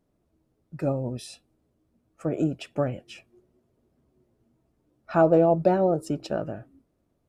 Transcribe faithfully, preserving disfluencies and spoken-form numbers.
goes for each branch, how they all balance each other,